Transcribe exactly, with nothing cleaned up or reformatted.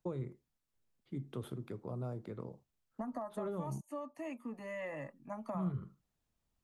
ごいヒットする曲はないけど、なんか、ザ・それでも、ファーストテイクで、なんか、うん。